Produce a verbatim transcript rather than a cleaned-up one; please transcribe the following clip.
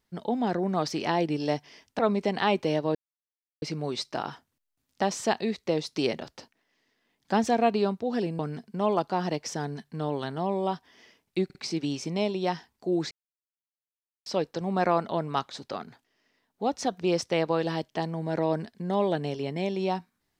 No, oma runosi äidille, taro miten äitejä voisi muistaa. Tässä yhteystiedot. Kansanradion puhelin on nolla kahdeksan nolla nolla yksi viisi neljä kuusi. Soittonumeroon on maksuton. WhatsApp-viestejä voi lähettää numeroon nolla neljä neljä